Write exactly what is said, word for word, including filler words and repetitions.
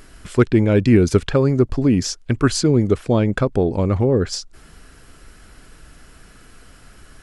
conflicting ideas of telling the police and pursuing the flying couple on a horse.